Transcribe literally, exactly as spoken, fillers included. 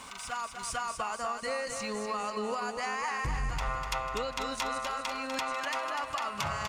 Sábado, sabadão desce uma lua dessa, todos os amigos te levam pra favela.